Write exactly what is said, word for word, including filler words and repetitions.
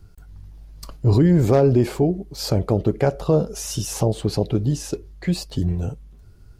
Rue Val des Faux, cinquante-quatre, six cent soixante-dix Custines